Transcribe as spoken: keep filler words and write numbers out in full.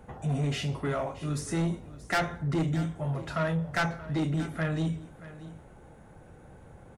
in Haitian Creole. You will say cat débit one more time. Cat débit finally.